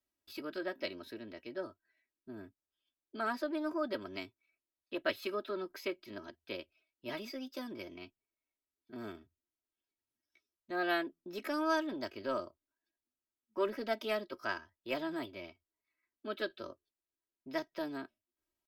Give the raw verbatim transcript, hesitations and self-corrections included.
仕事だったりもするんだけど、うん。まあ、遊びの方でもね、やっぱり仕事の癖っていうのがあって、やりすぎちゃうんだよね。うん。だから、時間はあるんだけど、ゴルフだけやるとかやらないで、もうちょっと雑多な